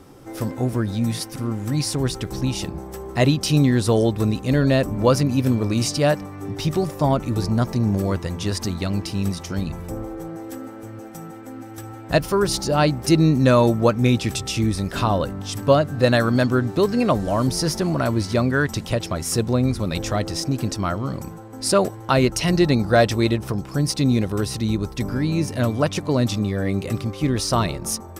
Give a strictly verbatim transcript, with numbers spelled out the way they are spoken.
from overuse through resource depletion. At eighteen years old, when the internet wasn't even released yet, people thought it was nothing more than just a young teen's dream. At first, I didn't know what major to choose in college, but then I remembered building an alarm system when I was younger to catch my siblings when they tried to sneak into my room. So I attended and graduated from Princeton University with degrees in electrical engineering and computer science,